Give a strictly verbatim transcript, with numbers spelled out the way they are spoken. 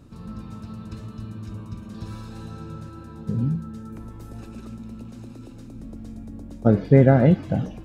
¿Cuál será esta?